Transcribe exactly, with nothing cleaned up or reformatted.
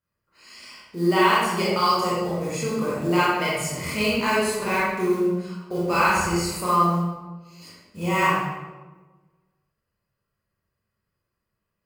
Laat je altijd onderzoeken. Laat mensen geen uitspraak doen op basis van, ja,